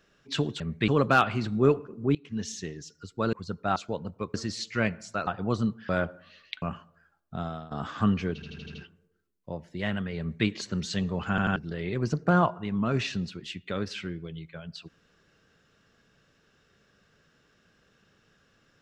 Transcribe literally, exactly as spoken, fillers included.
talked to him. It's all about his weaknesses as well as it was about what the book was, his strengths. That like, it wasn't uh, uh, a hundred of the enemy and beats them single-handedly. It was about the emotions which you go through when you go into